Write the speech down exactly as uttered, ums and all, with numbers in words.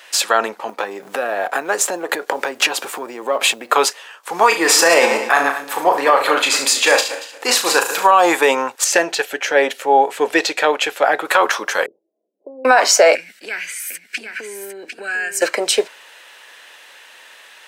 surrounding Pompeii there. And let's then look at Pompeii just before the eruption, because from what you're saying and from what the archaeology seems to suggest, this was a thriving centre for trade, for, for viticulture, for agricultural trade. Very much so, yes. People were sort of contributing